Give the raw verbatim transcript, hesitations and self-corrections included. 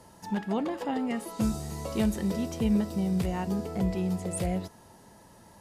mit wundervollen Gästen, die uns in die Themen mitnehmen werden, in denen sie selbst